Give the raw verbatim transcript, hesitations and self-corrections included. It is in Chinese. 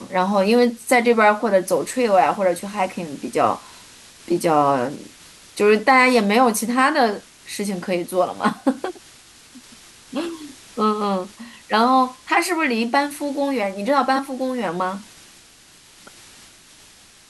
然后因为在这边儿或者走 trail 呀，或者去 hiking 比较比较，就是大家也没有其他的事情可以做了嘛。嗯嗯，然后它是不是离班夫公园？你知道班夫公园吗？